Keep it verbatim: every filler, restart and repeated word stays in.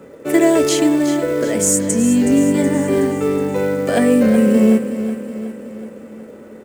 Трачено, прости меня, пойми.